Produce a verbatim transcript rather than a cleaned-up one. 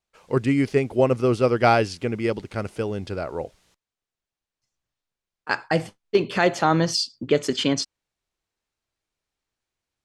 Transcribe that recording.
Or do you think one of those other guys is going to be able to kind of fill into that role? I think Ky Thomas gets a chance